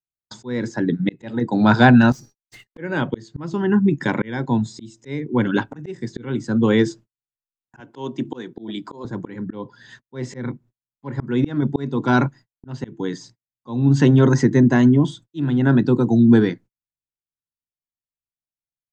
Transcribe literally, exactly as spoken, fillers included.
fuerza, le- meterle con más ganas. Pero nada, pues más o menos mi carrera consiste, bueno, las prácticas que estoy realizando es a todo tipo de público. O sea, por ejemplo, puede ser, por ejemplo, hoy día me puede tocar, no sé, pues, con un señor de setenta años y mañana me toca con un bebé.